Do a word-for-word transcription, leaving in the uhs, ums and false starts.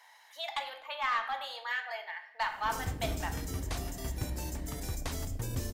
ที่อยุธยาก็ดีมากเลยนะแบบว่ามันเป็นแบบ